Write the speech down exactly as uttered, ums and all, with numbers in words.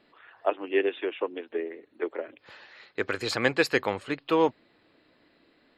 as mulleres e os homes de, de Ucrania. E precisamente este conflicto